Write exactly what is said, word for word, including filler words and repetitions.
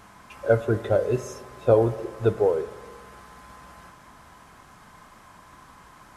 "Africa is," thought the boy.